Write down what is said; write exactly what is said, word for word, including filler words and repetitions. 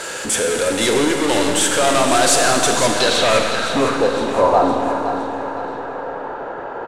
Feldern. Die Rüben- und Körnermaisernte kommt deshalb nur schleppend voran.